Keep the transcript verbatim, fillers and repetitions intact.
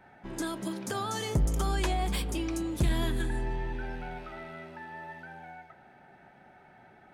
Na повторі твоє ім'я.